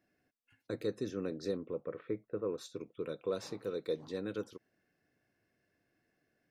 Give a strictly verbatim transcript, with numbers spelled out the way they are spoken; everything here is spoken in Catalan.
Aquest és un exemple perfecte de l'estructura clàssica d'aquest gènere trobat.